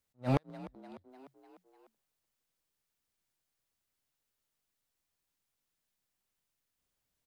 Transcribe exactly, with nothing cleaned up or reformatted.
ยังไม่ยังไม่ยังไม่ยังไม่ยังไม่